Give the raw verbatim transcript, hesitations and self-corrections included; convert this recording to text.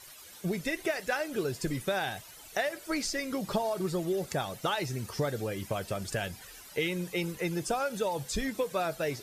We did get danglers, to be fair. Every single card was a walkout. That is an incredible eighty-five times ten. In, in, in the terms of two foot birthdays,